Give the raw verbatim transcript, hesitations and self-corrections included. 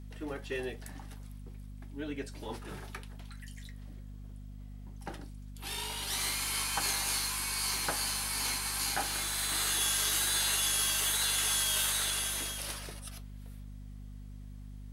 Too much in, it really gets clumpy.